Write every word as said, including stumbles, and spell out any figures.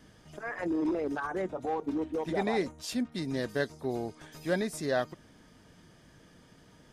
အဲ့အနေနဲ့လာတဲ့သဘောဒီလိုပြောပြပါတယ်ဒီကနေ့ချင်းပြည်နယ်ဘက်ကို ယူ အန် အိတ် စီ အာ